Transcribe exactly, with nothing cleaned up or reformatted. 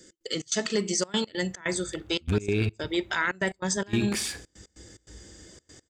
الشكل الديزاين اللي انت عايزه في البيت مثلا، في فبيبقى عندك مثلا اكس